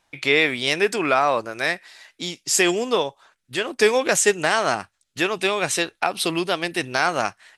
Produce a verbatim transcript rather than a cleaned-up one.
quede bien de tu lado, ¿entendés? Y segundo, yo no tengo que hacer nada. Yo no tengo que hacer absolutamente nada.